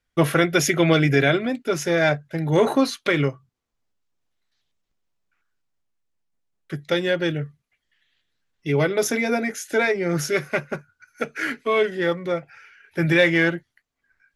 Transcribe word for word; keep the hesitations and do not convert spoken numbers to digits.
Tengo frente así como literalmente, o sea, tengo ojos, pelo, pestaña, pelo. Igual no sería tan extraño, o sea, oh, ¿qué onda? Tendría que ver.